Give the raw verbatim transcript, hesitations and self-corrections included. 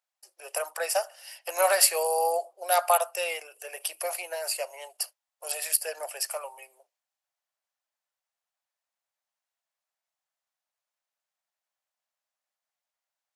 de otra empresa, él me ofreció una parte del, del equipo de financiamiento. No sé si ustedes me ofrezcan lo mismo.